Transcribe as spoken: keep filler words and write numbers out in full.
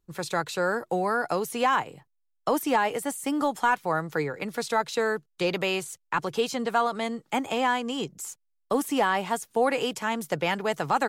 infrastructure, or O C I. O C I is a single platform for your infrastructure, database, application development, and A I needs. O C I has four to eight times the bandwidth of other